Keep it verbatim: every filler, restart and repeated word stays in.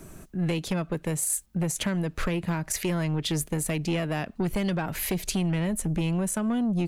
they came up with this this term, the praecox feeling, which is this idea that within about fifteen minutes of being with someone, you